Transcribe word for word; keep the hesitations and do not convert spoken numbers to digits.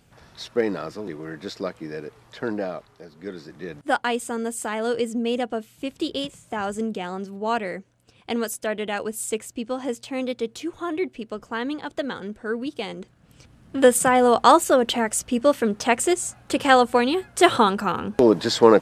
spray nozzle. We were just lucky that it turned out as good as it did. The ice on the silo is made up of fifty-eight thousand gallons of water. And what started out with six people has turned into two hundred people climbing up the mountain per weekend. The silo also attracts people from Texas to California to Hong Kong. People just want to